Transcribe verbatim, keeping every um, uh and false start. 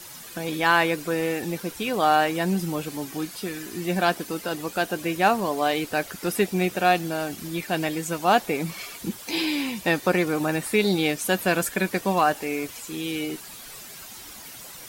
Я якби не хотіла, я не зможу, мабуть, зіграти тут адвоката диявола і так досить нейтрально їх аналізувати. Пориви в мене сильні, все це розкритикувати, всі